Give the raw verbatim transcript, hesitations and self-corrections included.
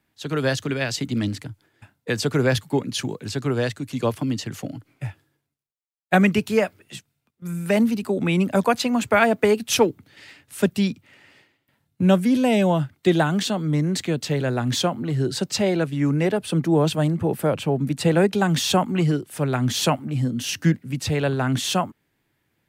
Så kan det være, at skulle det være at se de mennesker. Eller så kan det være, at skulle gå en tur. Eller så kan det være, at skulle kigge op fra min telefon. Ja. Ja, men det giver vanvittig god mening. Og jeg kunne godt tænke mig at spørge jer begge to. Fordi når vi laver det langsomme menneske og taler langsommelighed, så taler vi jo netop, som du også var inde på før, Torben, vi taler jo ikke langsommelighed for langsomlighedens skyld. Vi taler langsom